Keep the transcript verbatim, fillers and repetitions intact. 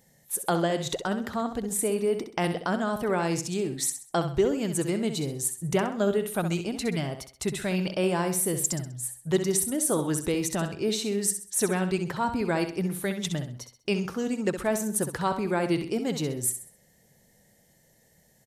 alleged uncompensated and unauthorized use of billions of images downloaded from the internet to train A I systems. The dismissal was based on issues surrounding copyright infringement, including the presence of copyrighted images